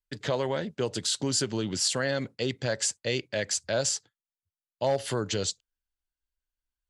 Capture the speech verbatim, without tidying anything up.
colorway built exclusively with SRAM, Apex, A X S, all for just